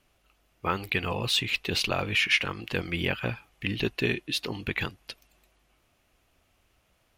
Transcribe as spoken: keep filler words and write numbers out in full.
Wann genau sich der slawische Stamm der Mährer bildete, ist unbekannt.